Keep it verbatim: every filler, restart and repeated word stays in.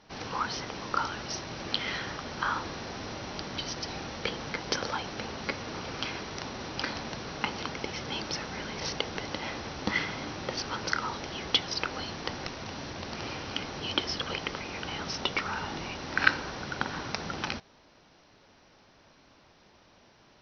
more simple colors. Um, just pink to light pink. I think these names are really stupid. This one's called You Just Wait. You just wait for your nails to dry.